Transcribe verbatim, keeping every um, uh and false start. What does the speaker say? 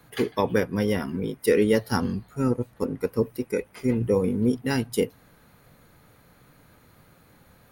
ถูกออกแบบมาอย่างมีจริยธรรมเพื่อลดผลกระทบที่เกิดขึ้นโดยมิได้เจต